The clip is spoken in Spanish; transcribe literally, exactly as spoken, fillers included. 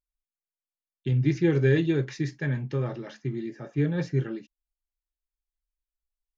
Indicios de ello existen en todas las civilizaciones y religiones.